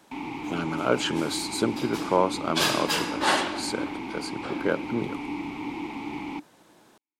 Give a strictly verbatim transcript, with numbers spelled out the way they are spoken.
I'm an alchemist, simply because I'm an alchemist, he said, as he prepared the meal.